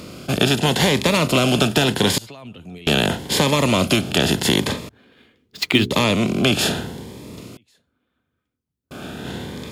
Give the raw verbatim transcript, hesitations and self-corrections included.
Ja sit mä oon, hei, tänään tulee muuten telkkarissa Slumdog Millionaire. Sä varmaan tykkäisit siitä. Sitten kysyt, ai, miksi?